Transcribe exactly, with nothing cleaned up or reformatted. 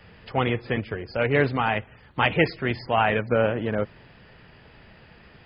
twentieth century. So here's my, my history slide of the, you know,